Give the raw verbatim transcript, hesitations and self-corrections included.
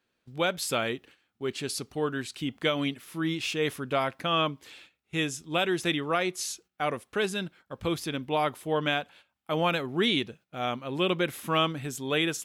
website, which his supporters keep going, free schaefer dot com. His letters that he writes out of prison are posted in blog format. I want to read um, a little bit from his latest